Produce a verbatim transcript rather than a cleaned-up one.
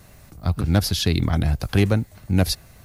نفس الشيء معناها تقريبا نفس